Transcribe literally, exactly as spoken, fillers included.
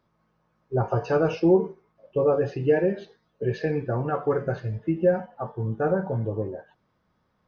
La fachada sur, toda de sillares, presenta una puerta sencilla apuntada con dovelas.